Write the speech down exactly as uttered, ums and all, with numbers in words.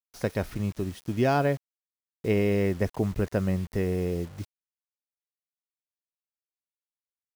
che ha finito di studiare ed è completamente